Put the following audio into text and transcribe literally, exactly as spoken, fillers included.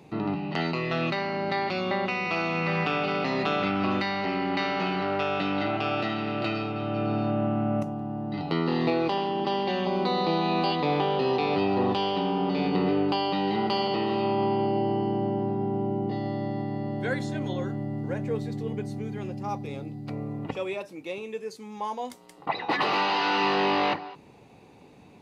Very similar. Retro is just a little bit smoother on the top end. Shall we add some gain to this mama?